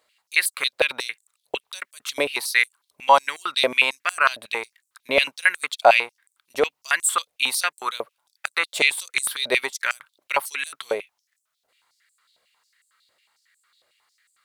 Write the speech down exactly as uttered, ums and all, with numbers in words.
ਇਸ ਖੇਤਰ ਦੇ ਉੱਤਰ ਪੱਛਮੀ ਹਿੱਸੇ ਮੋਨੂਲ ਦੇ ਮੇਨਪਾ ਰਾਜ ਦੇ ਨਿਯੰਤਰਣ ਵਿੱਚ ਆਏ, ਜੋ ਪੰਜ ਸੌ ਈਸਾ ਪੂਰਵ ਅਤੇ ਛੇ ਸੌ ਈਸਵੀ ਦੇ ਵਿਚਕਾਰ ਪ੍ਰਫੁੱਲਤ ਹੋਏ।